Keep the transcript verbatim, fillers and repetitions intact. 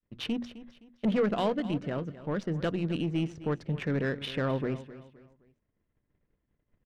the Chiefs. And here with all the details, of course, is W B E Z sports contributor Cheryl Race.